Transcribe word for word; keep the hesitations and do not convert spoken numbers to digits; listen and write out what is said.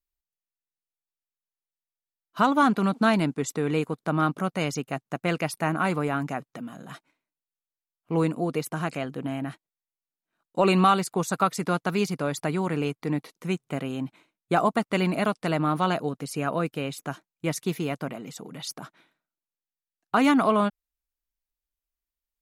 Halvaantunut nainen pystyy liikuttamaan proteesikättä pelkästään aivojaan käyttämällä. Luin uutista häkeltyneenä. Olin maaliskuussa kaksituhattaviisitoista juuri liittynyt Twitteriin ja opettelin erottelemaan valeuutisia oikeista ja skifiä todellisuudesta. Ajan olon